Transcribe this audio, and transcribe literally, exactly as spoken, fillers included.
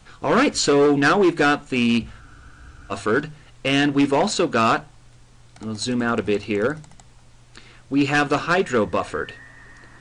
All right, so now we've got the buffered, and we've also got, I'll zoom out a bit here, we have the hydro buffered.